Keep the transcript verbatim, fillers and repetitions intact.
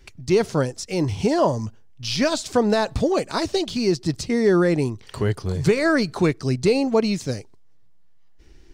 difference in him just from that point. I think he is deteriorating quickly, very quickly. Dean, what do you think?